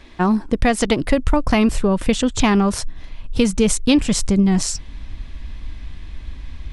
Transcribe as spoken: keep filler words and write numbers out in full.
Well, the president could proclaim through official channels his disinterestedness